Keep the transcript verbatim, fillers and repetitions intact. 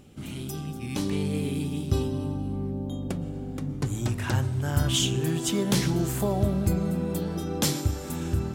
没预备，你看那时间如风，